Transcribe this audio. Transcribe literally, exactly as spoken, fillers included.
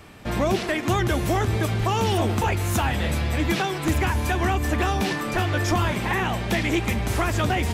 Rope, they learn to work the pole. So fight Simon, and if he moans he's got nowhere else to go, tell him to try hell. Maybe he can crash on they